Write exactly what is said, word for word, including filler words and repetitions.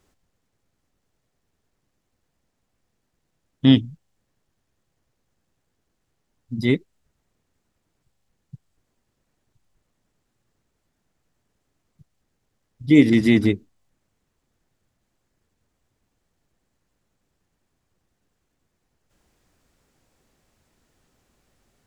हम्म। जी। जी जी जी जी।